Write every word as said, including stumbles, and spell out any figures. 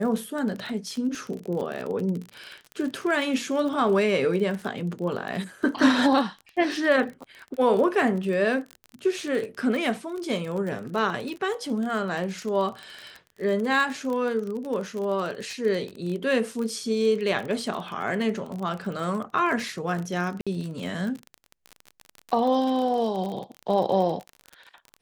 没有算得太清楚过哎，我你就突然一说的话，我也有一点反应不过来。但是我我感觉就是可能也丰俭由人吧，一般情况下来说，人家说如果说是一对夫妻两个小孩那种的话，可能二十万加币一年。哦哦哦，